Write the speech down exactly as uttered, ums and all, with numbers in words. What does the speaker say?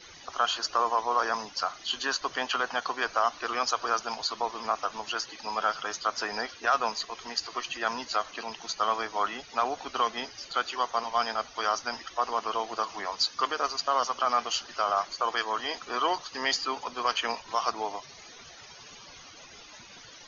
na trasie Stalowa Wola-Jamnica. trzydziestopięcioletnia kobieta, kierująca pojazdem osobowym na tarnobrzeskich numerach rejestracyjnych, jadąc od miejscowości Jamnica w kierunku Stalowej Woli, na łuku drogi straciła panowanie nad pojazdem i wpadła do rowu dachując. Kobieta została zabrana do szpitala w Stalowej Woli. Ruch w tym miejscu odbywa się wahadłowo.